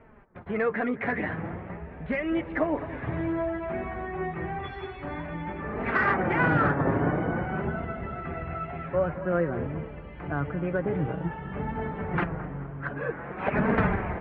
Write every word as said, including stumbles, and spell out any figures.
日の神神楽全日候補遅いわね。あくびが出るわ。